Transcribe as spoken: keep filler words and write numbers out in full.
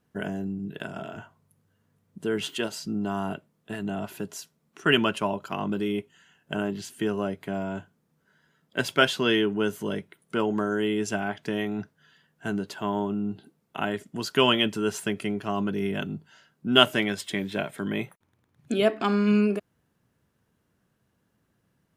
and uh, there's just not enough. It's pretty much all comedy, and I just feel like, uh, especially with like Bill Murray's acting and the tone, I was going into this thinking comedy, and nothing has changed that for me. Yep, I'm